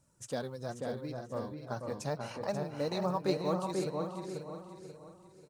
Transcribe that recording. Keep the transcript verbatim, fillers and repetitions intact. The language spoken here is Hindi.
इसके बारे में जानकारी भी अ, काफ़ी अच्छा है एंड मैंने वहाँ पे एक और चीज़